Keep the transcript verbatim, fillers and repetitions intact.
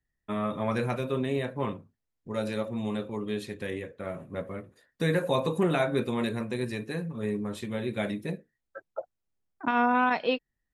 আহ, আমাদের হাতে তো নেই এখন। ওরা যেরকম মনে করবে সেটাই একটা ব্যাপার। তো এটা কতক্ষণ লাগবে তোমার এখান থেকে যেতে ওই মাসির বাড়ি গাড়িতে? আহ